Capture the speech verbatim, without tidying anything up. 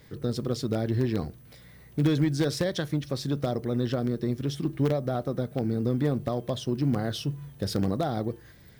importância para a cidade e região. Em dois mil e dezessete, a fim de facilitar o planejamento e a infraestrutura, a data da comenda ambiental passou de março, que é a Semana da Água,